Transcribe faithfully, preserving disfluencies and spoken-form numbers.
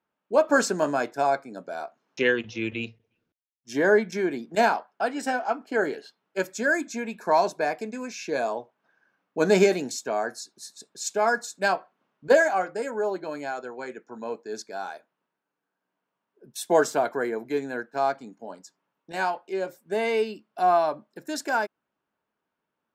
What person am I talking about? Jerry Jeudy. Jerry Jeudy. Now, I just have, I'm curious. If Jerry Jeudy crawls back into his shell when the hitting starts, starts now, they are they really going out of their way to promote this guy. Sports Talk Radio, getting their talking points. Now, if they, uh, if this guy